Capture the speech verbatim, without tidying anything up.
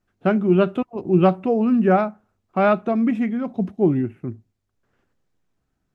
Sanki uzakta uzakta olunca hayattan bir şekilde kopuk oluyorsun.